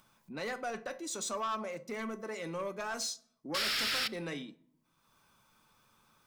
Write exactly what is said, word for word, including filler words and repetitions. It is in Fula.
nayaɓal tati so sawama e temedere e nogas wala capanɗe nayi